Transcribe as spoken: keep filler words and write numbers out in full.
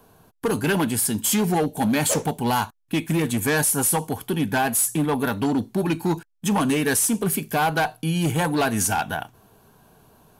Programa de incentivo ao comércio popular, que cria diversas oportunidades em logradouro público de maneira simplificada e regularizada.